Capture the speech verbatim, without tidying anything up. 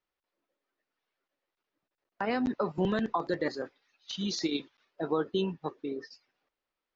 "I am a woman of the desert," she said, averting her face.